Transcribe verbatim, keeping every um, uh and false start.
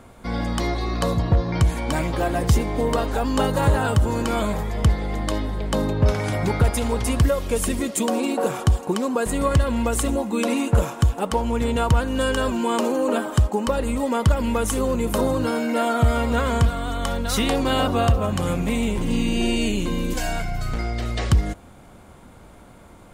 Nankala chipu wakambagala vuno Mukati muti bloke sivitumiga Kunyumba ziwa namba simugwilika Apo mulina wana na mwamuna Kumbali yuma kamba si unifuna na na Chima baba mami